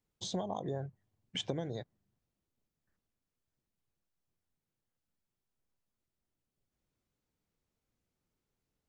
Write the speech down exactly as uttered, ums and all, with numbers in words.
نص ملعب يعني، مش تمانية.